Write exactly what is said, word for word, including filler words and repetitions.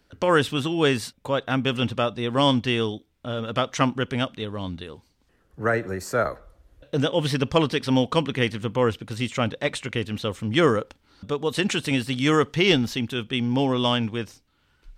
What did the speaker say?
Boris was always quite ambivalent about the Iran deal, uh, about Trump ripping up the Iran deal. Rightly so. And obviously the politics are more complicated for Boris because he's trying to extricate himself from Europe. But what's interesting is the Europeans seem to have been more aligned with